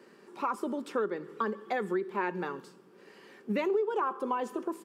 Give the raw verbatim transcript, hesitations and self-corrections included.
possible turbine on every pad mount. Then we would optimize the performance